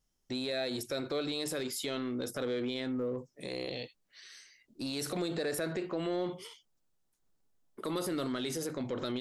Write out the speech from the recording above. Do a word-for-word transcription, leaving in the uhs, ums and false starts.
día y están todo el día en esa adicción de estar bebiendo. Eh, y es como interesante cómo, cómo se normaliza ese comportamiento